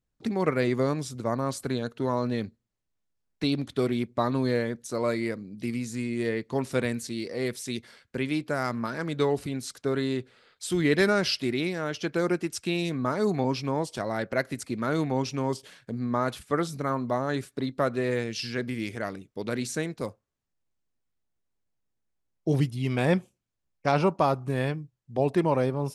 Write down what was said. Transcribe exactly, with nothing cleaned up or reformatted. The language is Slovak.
Baltimore Ravens dvanásť tri aktuálne tým, ktorý panuje celej divízii konferencii á ef cé, privíta Miami Dolphins, ktorí sú jedenásť štyri a ešte teoreticky majú možnosť, ale aj prakticky majú možnosť mať first round bye v prípade, že by vyhrali. Podarí sa im to? Uvidíme. Každopádne Baltimore Ravens